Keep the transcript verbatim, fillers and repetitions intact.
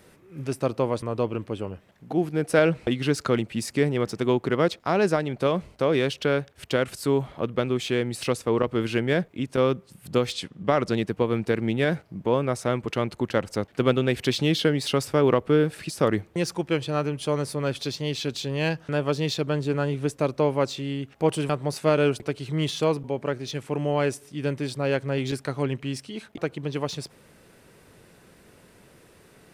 wystartować na dobrym poziomie. Główny cel Igrzyska Olimpijskie, nie ma co tego ukrywać, ale zanim to, to jeszcze w czerwcu odbędą się Mistrzostwa Europy w Rzymie i to w dość bardzo nietypowym terminie, bo na samym początku czerwca. To będą najwcześniejsze Mistrzostwa Europy w historii. Nie skupiam się na tym, czy one są najwcześniejsze, czy nie. Najważniejsze będzie na nich wystartować i poczuć atmosferę już takich mistrzostw, bo praktycznie formuła jest identyczna jak na Igrzyskach Olimpijskich. Taki będzie właśnie